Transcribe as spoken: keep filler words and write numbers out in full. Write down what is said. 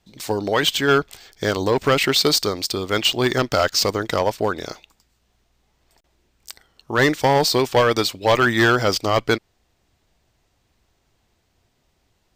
for moisture and low pressure systems to eventually impact Southern California. Rainfall so far this water year has not been